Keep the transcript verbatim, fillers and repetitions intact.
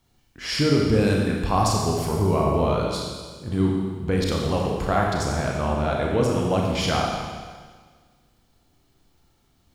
should have been impossible for who I was and who, based on the level of practice I had and all that, it wasn't a lucky shot.